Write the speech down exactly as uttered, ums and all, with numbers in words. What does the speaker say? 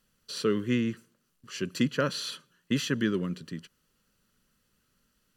So he should teach us. He should be the one to teach.